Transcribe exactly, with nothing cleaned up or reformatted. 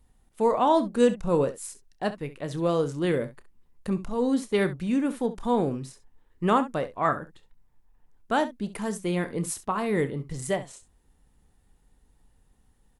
For all good poets, epic as well as lyric, compose their beautiful poems not by art, but because they are inspired and possessed